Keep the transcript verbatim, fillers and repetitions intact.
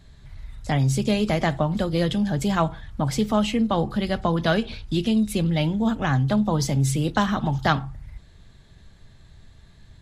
澤連斯基抵達廣島幾個鐘頭之後，莫斯科宣布佢哋嘅部隊已經佔領烏克蘭東部城市巴克穆特。